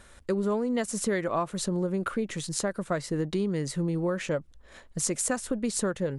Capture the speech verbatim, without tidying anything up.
It was only necessary to offer some living creatures in sacrifice to the demons whom he worshipped, and success would be certain.